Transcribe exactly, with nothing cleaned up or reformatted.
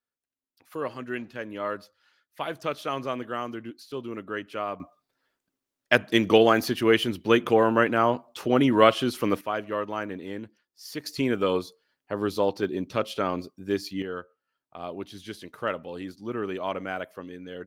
for one hundred ten yards, five touchdowns on the ground. They're do, still doing a great job at in goal line situations. Blake Corum right now, twenty rushes from the five-yard line and in. sixteen of those have resulted in touchdowns this year, uh, which is just incredible. He's literally automatic from in there.